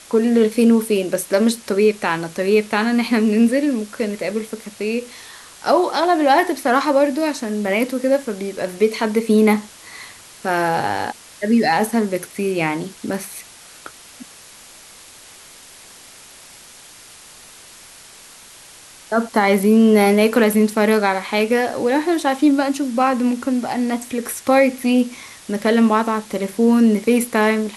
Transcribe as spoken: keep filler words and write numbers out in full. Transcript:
كل فين وفين، بس ده مش الطبيعي بتاعنا. الطبيعي بتاعنا ان احنا بننزل ممكن نتقابل في كافيه، او اغلب الوقت بصراحة برضو عشان بنات وكده فبيبقى في بيت حد فينا، ف ده بيبقى اسهل بكتير يعني. بس بالظبط، عايزين ناكل، عايزين نتفرج على حاجة، ولو احنا مش عارفين بقى نشوف بعض ممكن بقى نتفليكس بارتي، نكلم بعض على التليفون، نفيس تايم.